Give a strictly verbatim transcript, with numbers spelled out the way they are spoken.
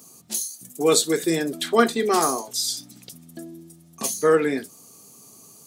was within twenty miles of Berlin.